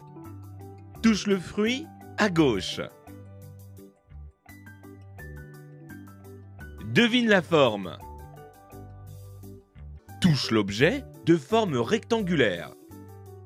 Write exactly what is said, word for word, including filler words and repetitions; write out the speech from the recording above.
Touche le fruit à gauche. Devine la forme. Touche l'objet de forme rectangulaire.